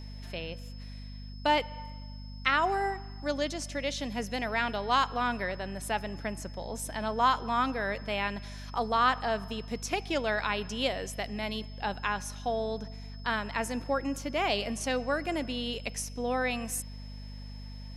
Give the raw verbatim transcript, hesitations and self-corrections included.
faith. But our religious tradition has been around a lot longer than the seven principles, and a lot longer than a lot of the particular ideas that many of us hold um, as important today. And so we're going to be exploring